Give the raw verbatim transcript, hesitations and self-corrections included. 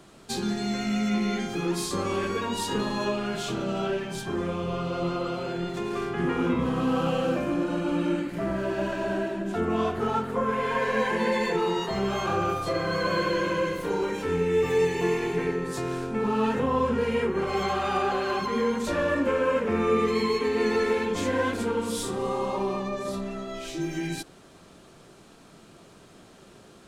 See, the silent star shines bright. Your mother can't rock a cradle crafted for kings, but only wrap you tenderly in gentle songs. She's